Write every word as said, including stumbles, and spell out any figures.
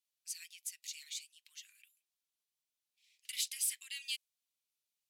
Vsádět se při hašení požáru. Držte se ode mě!